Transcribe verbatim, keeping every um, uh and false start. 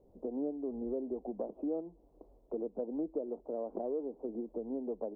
teniendo un nivel de ocupación que le permite a los trabajadores seguir teniendo para